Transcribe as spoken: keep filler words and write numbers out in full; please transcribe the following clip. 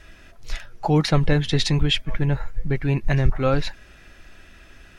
Codes sometimes distinguish between between an employee's